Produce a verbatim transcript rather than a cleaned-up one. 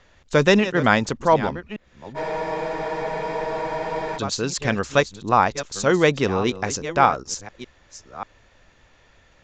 So then it remains a problem. Substances can reflect light so regularly as it does.